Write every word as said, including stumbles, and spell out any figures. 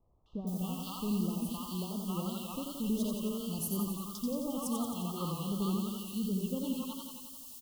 Canada, Finland, Latvia, check குடியரசு மற்றும் Slovakia ஆகிய நாடுகளில் இது மிகவும்